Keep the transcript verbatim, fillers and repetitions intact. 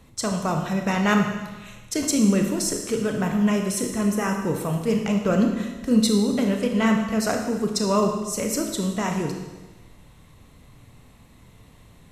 trong vòng hai mươi ba năm. Chương trình mười phút sự kiện luận bàn hôm nay với sự tham gia của phóng viên Anh Tuấn, thường trú Đài Nói Việt Nam theo dõi khu vực châu Âu sẽ giúp chúng ta hiểu